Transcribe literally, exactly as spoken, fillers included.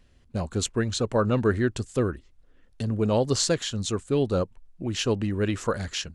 Malchus brings up our number here to thirty, and when all the sections are filled up, we shall be ready for action.